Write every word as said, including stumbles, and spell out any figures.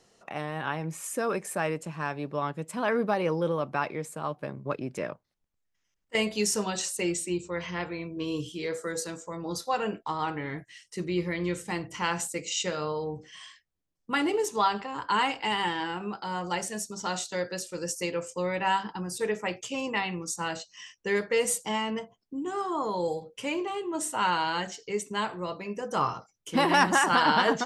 And I am so excited to have you, Blanca. Tell everybody a little about yourself and what you do. Thank you so much, Stacey, for having me here. First and foremost, what an honor to be here in your fantastic show. My name is Blanca. I am a licensed massage therapist for the state of Florida. I'm a certified canine massage therapist. And no, canine massage is not rubbing the dog. Canine massage